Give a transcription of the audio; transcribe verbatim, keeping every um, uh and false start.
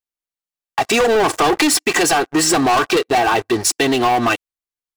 I feel more focused because I, this is a market that I've been spending all my